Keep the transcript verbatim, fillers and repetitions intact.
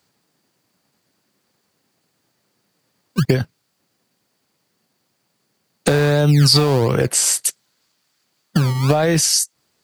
Okay. Ähm, so, jetzt weißt